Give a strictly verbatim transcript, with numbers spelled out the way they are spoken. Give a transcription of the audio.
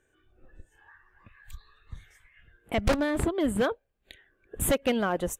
abomasum is the second largest.